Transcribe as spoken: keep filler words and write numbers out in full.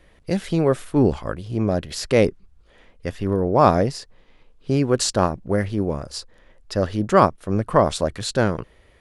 If he were foolhardy, he might escape. If he were wise, he would stop where he was, till he dropped from the cross like a stone.